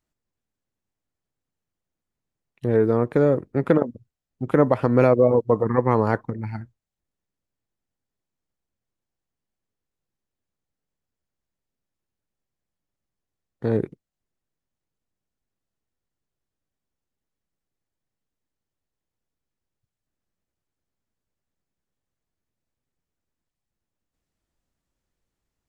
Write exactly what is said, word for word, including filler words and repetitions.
يعني ده أنا كده ممكن أبقى ممكن ابقى احملها بقى وبجربها معاك كل حاجه. يعني